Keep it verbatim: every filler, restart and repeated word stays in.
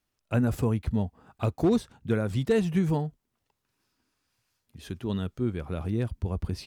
anaphoriquement, à cause de la vitesse du vent. Il se tourne un peu vers l'arrière pour apprécier